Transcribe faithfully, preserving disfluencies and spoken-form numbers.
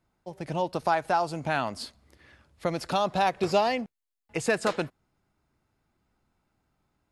that can hold up to five thousand pounds. From its compact design, it sets up in